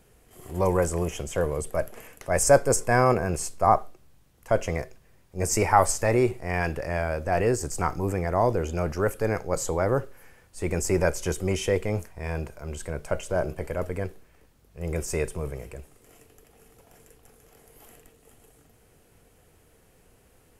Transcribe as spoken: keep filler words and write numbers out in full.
low resolution servos. But if I set this down and stop touching it, you can see how steady and uh, that is. It's not moving at all. There's no drift in it whatsoever. So you can see that's just me shaking, and I'm just going to touch that and pick it up again, and you can see it's moving again.